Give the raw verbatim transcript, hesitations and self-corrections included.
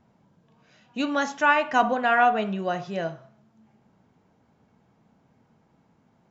You must try Carbonara when you are here